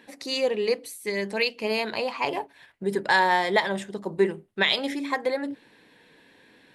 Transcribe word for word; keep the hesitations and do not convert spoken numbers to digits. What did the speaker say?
تفكير، لبس، طريقة كلام، اي حاجة بتبقى لا انا مش متقبله، مع ان في لحد ليميت